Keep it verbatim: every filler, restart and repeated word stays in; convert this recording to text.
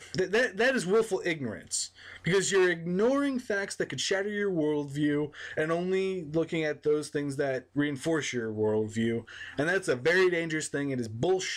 That, that, that is willful ignorance, because you're ignoring facts that could shatter your worldview and only looking at those things that reinforce your worldview, and that's a very dangerous thing. It is bullshit.